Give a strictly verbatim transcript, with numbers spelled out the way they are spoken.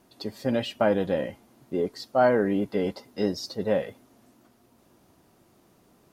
To finish by today. The expiry date is today.